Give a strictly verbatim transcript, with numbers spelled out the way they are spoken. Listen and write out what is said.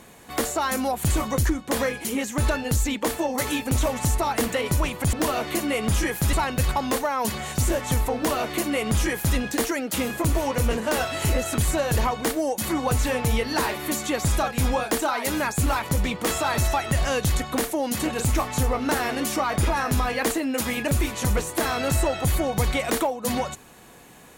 I'm off to recuperate his redundancy before it even chose the starting date. Wait for work and then drift. Time to come around, searching for work and then drift into drinking from boredom and hurt. It's absurd how we walk through our journey of life. It's just study, work, die, and that's life to be precise. Fight the urge to conform to the structure of man and try plan my itinerary to feature a stand. And so before I get a golden watch